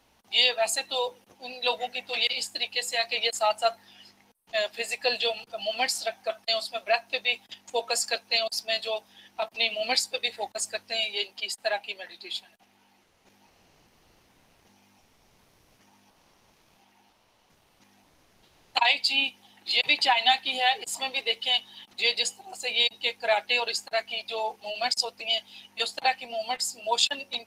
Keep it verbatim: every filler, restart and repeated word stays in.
ये वैसे तो उन लोगों की तो ये इस तरीके से है कि ये साथ साथ फिजिकल जो मूवमेंट्स रख करते हैं उसमें ब्रेथ पे भी फोकस करते हैं, उसमें जो अपनी मूवमेंट्स पे भी फोकस करते हैं। ये इनकी इस तरह की मेडिटेशन है। ताई ची ये भी चाइना की है। इसमें भी देखें ये जिस तरह से ये इनके कराटे और इस तरह की जो मूवमेंट्स होती हैं, ये उस तरह की मूवमेंट्स मोशन इन